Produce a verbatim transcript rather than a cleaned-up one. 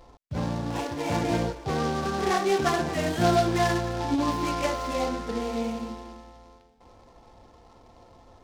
Radio Barcelona, música siempre.